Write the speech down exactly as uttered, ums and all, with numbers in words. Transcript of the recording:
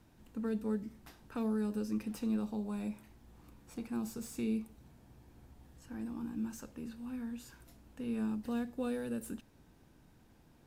the breadboard power rail doesn't continue the whole way. So you can also see, sorry I don't want to mess up these wires, the uh, black wire, that's the